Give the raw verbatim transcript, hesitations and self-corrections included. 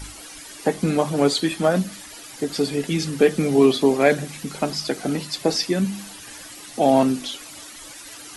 Becken machen, weißt du, wie ich meine? Gibt es solche Riesenbecken, wo du so reinhüpfen kannst, da kann nichts passieren. Und